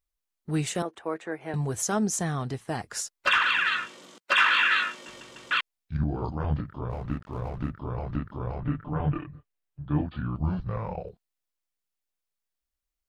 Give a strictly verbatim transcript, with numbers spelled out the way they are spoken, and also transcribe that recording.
We shall torture him with some sound effects. You are grounded, grounded, grounded, grounded, grounded, grounded. Go to your room now.